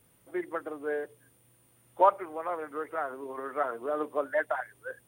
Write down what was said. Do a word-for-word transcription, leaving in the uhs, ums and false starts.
Appeal பண்ணுறது, கோர்ட்டுக்கு போனால் ரெண்டு வருஷம் ஆகுது, ஒரு வருஷம் ஆகுது, அது லேட் ஆகுது.